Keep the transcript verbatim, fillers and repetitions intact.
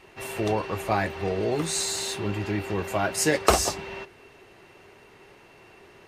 four or five bowls. One, two, three, four, five, six.